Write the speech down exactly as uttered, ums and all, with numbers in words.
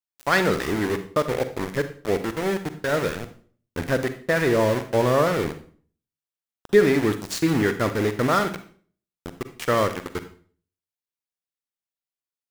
Finally, we were cut off from headquarters all together and had to carry on on our own. Gilly was the senior company commander and took charge of the